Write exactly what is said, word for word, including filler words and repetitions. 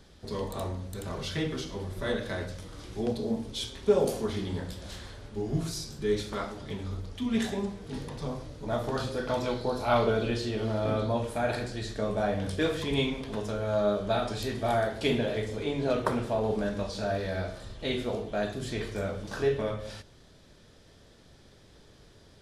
Aan wethouder Schepers over veiligheid rondom spelvoorzieningen. Behoeft deze vraag nog enige toelichting? Nou, voorzitter, ik kan het heel kort houden. Er is hier een uh, mogelijk veiligheidsrisico bij een speelvoorziening. Omdat er uh, water zit waar kinderen eventueel in zouden kunnen vallen op het moment dat zij uh, even op, bij toezicht uh, glippen.